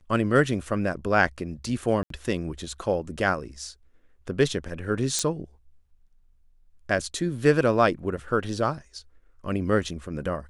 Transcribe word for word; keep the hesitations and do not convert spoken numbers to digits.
on emerging from that black and deformed thing which is called the galleys, the bishop had hurt his soul, as too vivid a light would have hurt his eyes on emerging from the dark.